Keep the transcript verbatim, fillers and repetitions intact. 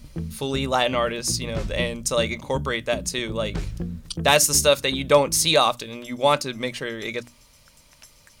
fully Latin artists, you know, and to like incorporate that too. Like that's the stuff that you don't see often, and you want to make sure it gets